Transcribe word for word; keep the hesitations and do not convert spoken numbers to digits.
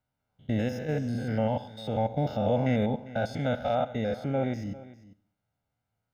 Les espèces de ce genre se rencontrent à Bornéo, à Sumatra et à Sulawesi.